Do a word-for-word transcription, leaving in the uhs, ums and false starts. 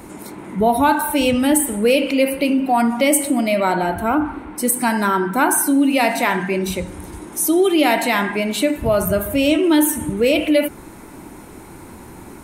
बहुत famous weight lifting contest होने वाला था जिसका नाम था Surya championship. Surya championship was the famous weight lift